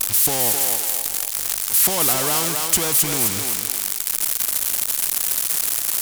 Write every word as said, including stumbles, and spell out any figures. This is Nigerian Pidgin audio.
for fall around twelve noon.